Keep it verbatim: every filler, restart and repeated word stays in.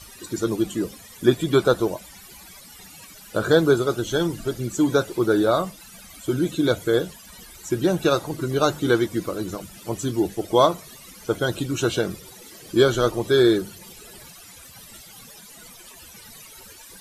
parce que c'est sa nourriture, l'étude de ta Torah. Lachen Bezrat Hashem, vous faites une Seudat Odaya, celui qui l'a fait, c'est bien qu'il raconte le miracle qu'il a vécu, par exemple, en Tzibour. Pourquoi? Ça fait un Kiddush Hashem. Hier, j'ai raconté